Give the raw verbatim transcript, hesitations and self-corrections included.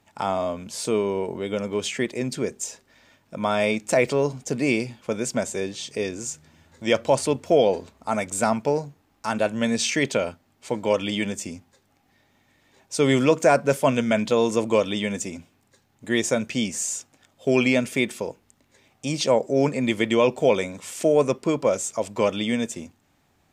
Um, so we're going to go straight into it. My title today for this message is The Apostle Paul, an Example and Administrator for Godly Unity. So we've looked at the fundamentals of godly unity: grace and peace, holy and faithful, each our own individual calling for the purpose of godly unity.